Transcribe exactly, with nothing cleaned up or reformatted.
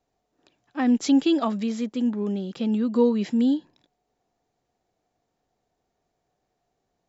I'm thinking of visiting Brunei. Can you go with me?